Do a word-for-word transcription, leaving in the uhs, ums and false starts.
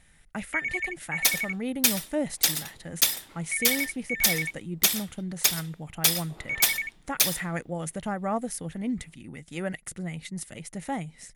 I frankly confess that on reading your first two letters, I seriously supposed that you did not understand what I wanted. That was how it was that I rather sought an interview with you and explanations face to face.